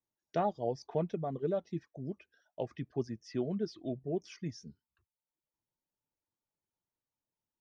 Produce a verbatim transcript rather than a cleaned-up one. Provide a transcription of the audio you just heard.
Daraus konnte man relativ gut auf die Position des U-Boots schließen.